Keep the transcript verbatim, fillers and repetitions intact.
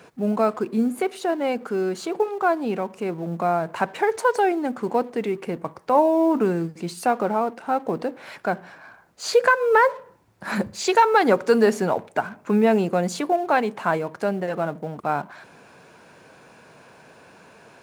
뭔가 그 인셉션의 그 시공간이 이렇게 뭔가 다 펼쳐져 있는 그것들이 이렇게 막 떠오르기 시작을 하, 하거든. 그러니까 시간만 시간만 역전될 수는 없다. 분명히 이거는 시공간이 다 역전되거나 뭔가